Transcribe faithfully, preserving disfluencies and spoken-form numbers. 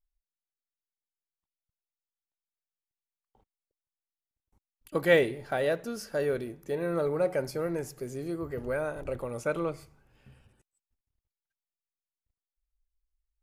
Ok, Hayatus Hayori. ¿Tienen alguna canción en específico que pueda reconocerlos?